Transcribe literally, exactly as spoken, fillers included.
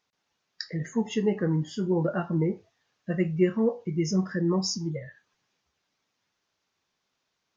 Elle fonctionnait comme une seconde armée avec des rangs et des entraînements similaires.